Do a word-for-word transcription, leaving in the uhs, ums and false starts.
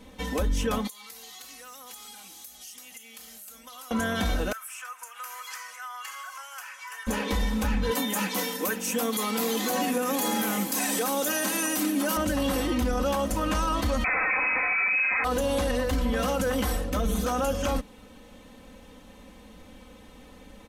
وچم شیرین زمانه رفش گلون وچم منو بریانم یاره یاره یارا گلاب یاره یاره نظرشم